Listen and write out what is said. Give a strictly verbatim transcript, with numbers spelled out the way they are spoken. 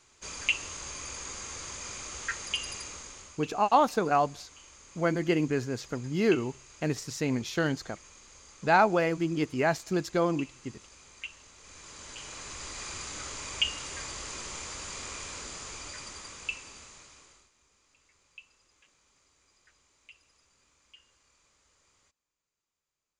which also helps when they're getting business from you and it's the same insurance company. That way we can get the estimates going. We can get it.